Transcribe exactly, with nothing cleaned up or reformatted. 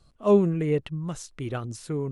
Only it must be done soon.